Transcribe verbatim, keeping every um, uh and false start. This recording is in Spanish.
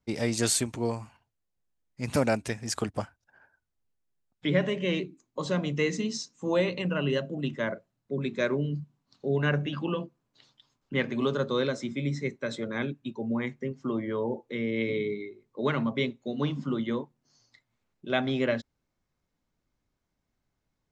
Y ahí yo soy un poco ignorante, disculpa. Fíjate que, o sea, mi tesis fue en realidad publicar, publicar un, un artículo. Mi artículo trató de la sífilis gestacional y cómo ésta influyó, eh, o bueno, más bien, cómo influyó la migración